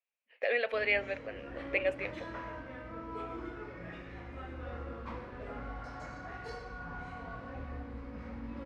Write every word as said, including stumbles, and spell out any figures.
También la podrías ver cuando tengas tiempo.